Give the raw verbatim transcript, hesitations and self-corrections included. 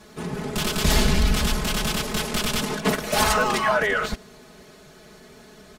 Friendly Harriers.